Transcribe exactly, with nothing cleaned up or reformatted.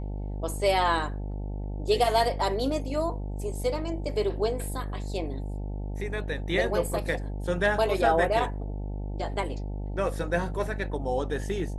O sea, llega a dar, a mí me dio, sinceramente, vergüenza ajena. Sí, no te entiendo, vergüenza porque ajena. Son de esas bueno, cosas y ahora, de que... ya, dale. No, son de esas cosas que como vos decís,